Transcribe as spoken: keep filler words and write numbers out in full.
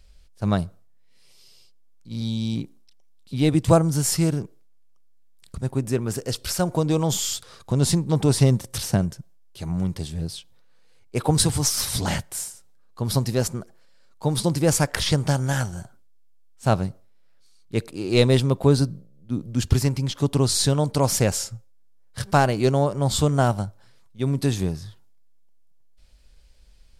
também. E, e habituar-nos a ser, como é que eu ia dizer, mas a expressão quando eu, não, quando eu sinto que não estou a ser interessante, que é muitas vezes, é como se eu fosse flat, como se não tivesse, como se não tivesse a acrescentar nada, sabem? É, é a mesma coisa do, dos presentinhos que eu trouxe. Se eu não trouxesse, reparem, eu não, não sou nada. E eu muitas vezes